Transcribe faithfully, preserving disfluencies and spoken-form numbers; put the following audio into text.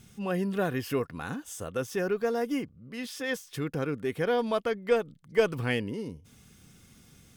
महिन्द्रा रिसोर्टमा सदस्यहरूका लागि विशेष छुटहरू देखेर म त गदगद भएँ नि।